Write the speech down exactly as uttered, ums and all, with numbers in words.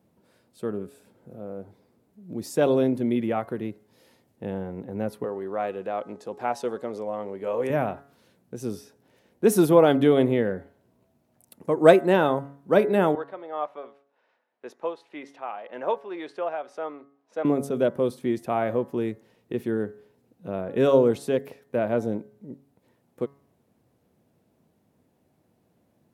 sort of, uh, we settle into mediocrity, and, and that's where we ride it out until Passover comes along and we go, oh yeah, this is this is what I'm doing here. But right now, right now, we're coming off of this post-feast high, and hopefully you still have some semblance of that post-feast high. Hopefully, if you're uh, ill or sick, that hasn't